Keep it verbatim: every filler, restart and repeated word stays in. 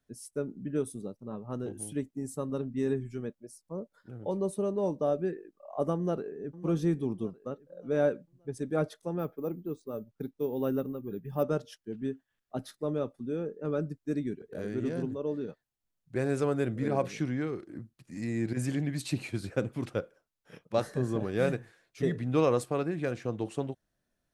E, Sistem biliyorsun zaten abi. Hı Hani hı. sürekli insanların bir yere hücum etmesi falan. Evet. Ondan sonra ne oldu abi? Adamlar e, projeyi durdurdular. Veya mesela bir açıklama yapıyorlar, biliyorsun abi. Kripto olaylarında böyle bir haber çıkıyor. Bir açıklama yapılıyor. Hemen dipleri görüyor. E, Yani böyle yani durumlar oluyor. ben ne zaman derim biri Öyle yani. hapşırıyor, e, rezilini biz çekiyoruz yani burada. Baktığın zaman yani, çünkü Ke- bin dolar az para değil ki yani, şu an doksan dokuz